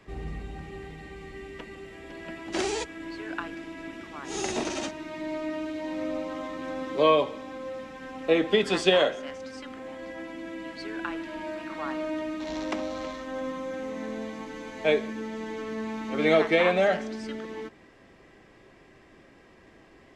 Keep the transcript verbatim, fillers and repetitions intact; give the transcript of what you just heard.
Hello. Hey, pizza's here. User I D required. Hey, everything okay in there?